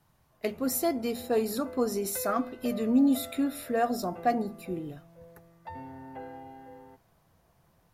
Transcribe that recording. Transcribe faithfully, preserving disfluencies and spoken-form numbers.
Elle possède des feuilles opposées simples et de minuscules fleurs en panicules.